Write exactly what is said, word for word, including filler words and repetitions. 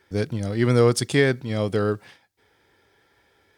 that, you know, even though it's a kid, you know, they're